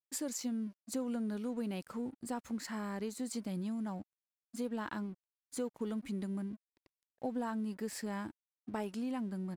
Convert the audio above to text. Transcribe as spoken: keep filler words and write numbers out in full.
बोसोरसिम जौ लोंनो लुबैनायखौ जाफुंसारै जुजिनायनि उनाव जेब्ला आं जौखौ लोंफिनदोंमोन, अब्ला आंनि गोसोआ बायग्लिलांदोंमोन।